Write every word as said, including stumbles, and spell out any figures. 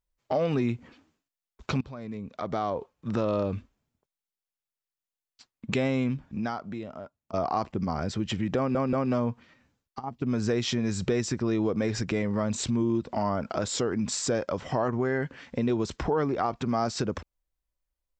only complaining about the game not being uh, uh, optimized, which if you don't know, no, no, optimization is basically what makes a game run smooth on a certain set of hardware, and it was poorly optimized to the